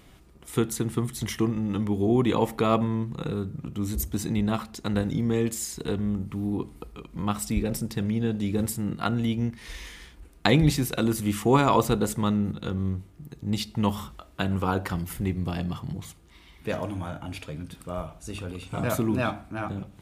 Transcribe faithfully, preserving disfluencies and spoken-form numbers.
vierzehn, fünfzehn Stunden im Büro, die Aufgaben, äh, du sitzt bis in die Nacht an deinen E-Mails, ähm, du machst die ganzen Termine, die ganzen Anliegen. Eigentlich ist alles wie vorher, außer dass man ähm, nicht noch einen Wahlkampf nebenbei machen muss. Wäre auch nochmal anstrengend, war sicherlich. Ja, absolut. Ja, ja. Ja.